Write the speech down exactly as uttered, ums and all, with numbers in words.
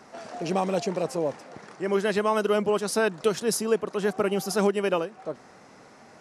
Takže máme na čem pracovat. Je možné, že máme v druhém poločase došly síly, protože v prvním jste se hodně vydali? Tak